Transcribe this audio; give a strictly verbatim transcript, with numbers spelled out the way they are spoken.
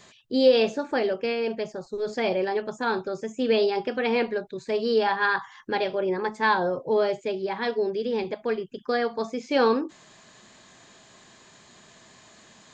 Y eso fue lo que empezó a suceder el año pasado. Entonces, si veían que, por ejemplo, tú seguías a María Corina Machado o seguías a algún dirigente político de oposición,